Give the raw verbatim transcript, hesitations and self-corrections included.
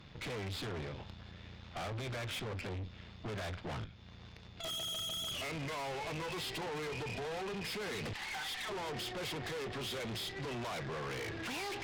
Okay, Serial. I'll be back shortly with Act One. And now, another story of the ball and chain. Kellogg's Special K presents The Library. Welcome